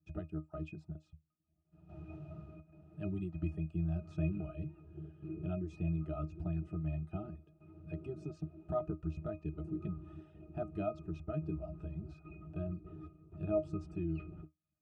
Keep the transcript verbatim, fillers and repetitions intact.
specter of righteousness. And we need to be thinking that same way and understanding God's plan for mankind. That gives us a proper perspective. If we can have God's perspective on things, then it helps us to